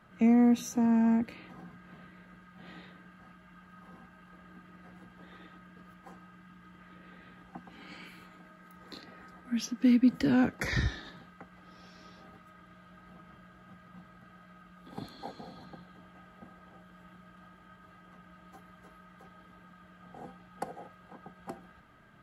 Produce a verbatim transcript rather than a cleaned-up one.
air sac. Where's the baby duck?